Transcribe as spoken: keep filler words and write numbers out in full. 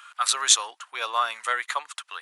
As a result, we are lying very comfortably.